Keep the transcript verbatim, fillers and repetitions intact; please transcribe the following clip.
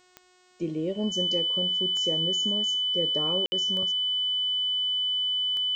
Die Lehren sind der Konfuzianismus, der Daoismus